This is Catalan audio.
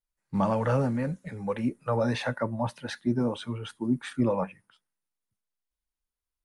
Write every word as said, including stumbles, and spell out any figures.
Malauradament, en morir no va deixar cap mostra escrita dels seus estudis filològics.